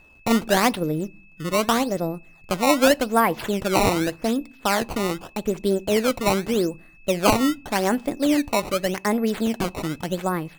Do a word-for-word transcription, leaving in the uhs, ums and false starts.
And gradually, little by little, the whole work of life seemed to lie in the faint, far chance of his being able to undo the one triumphantly impulsive and unreasoning outcome of his life.